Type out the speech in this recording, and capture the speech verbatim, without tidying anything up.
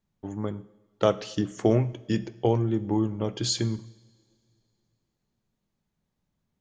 movement that he found it only by noticing